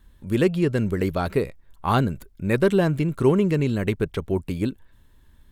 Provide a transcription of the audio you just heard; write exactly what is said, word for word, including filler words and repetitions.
விலகியதன் விளைவாக, ஆனந்த் நெதர்லாந்தின் குரோனிங்கனில் நடைபெற்ற போட்டியில்